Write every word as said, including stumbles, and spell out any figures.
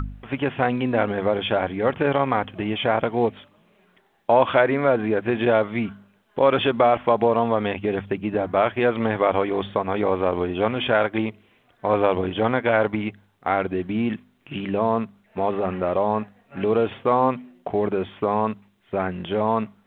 ترافیک سنگین در محور شهریار تهران محدوده شهر قدس. آخرین وضعیت جوی: بارش برف و باران و مه گرفتگی در برخی از محورهای استانهای آذربایجان شرقی، آذربایجان غربی، اردبیل، گیلان، مازندران، لرستان، کردستان، زنجان،